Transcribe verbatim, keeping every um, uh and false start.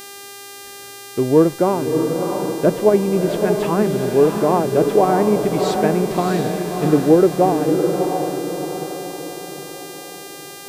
The Word of God. That's why you need to spend time in the Word of God. That's why I need to be spending time in the Word of God.